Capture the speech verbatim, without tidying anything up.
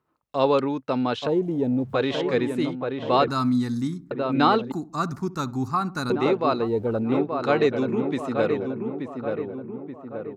ಅವರು ತಮ್ಮ ಶೈಲಿಯನ್ನು ಪರಿಷ್ಕರಿಸಿ ಬಾದಾಮಿಯಲ್ಲಿ ನಾಲ್ಕು ಅದ್ಭುತ ಗುಹಾಂತರ ದೇವಾಲಯಗಳನ್ನು ಕಡೆದು ರೂಪಿಸಿದರು ರೂಪಿಸಿದರು ರೂಪಿಸಿದರು